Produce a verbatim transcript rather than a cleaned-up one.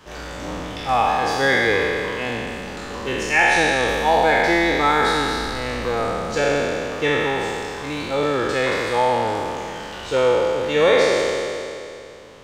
Uh, it's very good. And it's absent of all bacteria, viruses, and uh, sediment, chemicals, any odor or taste is all on. So with the Oasis,